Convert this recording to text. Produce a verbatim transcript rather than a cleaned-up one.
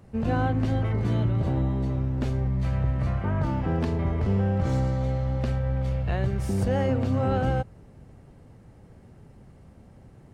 Got nothing at all, and say a word.